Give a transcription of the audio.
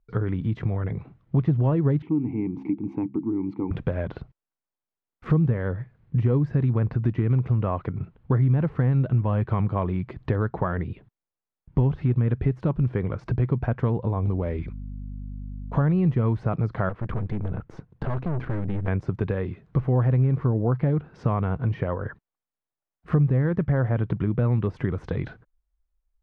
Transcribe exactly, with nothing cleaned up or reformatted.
early each morning, which is why Rachel and him sleep in separate rooms going to bed. From there, Joe said he went to the gym in Clondalkin, where he met a friend and Viacom colleague, Derek Quarney. But he had made a pit stop in Finglas to pick up petrol along the way. Quarney and Joe sat in his car for twenty minutes, talking through the events of the day, before heading in for a workout, sauna and shower. From there, the pair headed to Bluebell Industrial Estate.